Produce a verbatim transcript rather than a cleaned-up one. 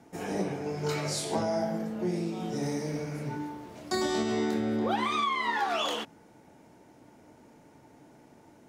And that's why we there.